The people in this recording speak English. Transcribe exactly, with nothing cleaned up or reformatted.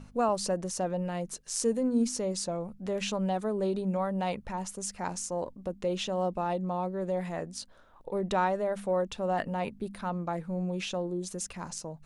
Well, said the seven knights, sithen ye say so, there shall never lady nor knight pass this castle, but they shall abide maugre their heads, or die therefore till that knight be come by whom we shall lose this castle.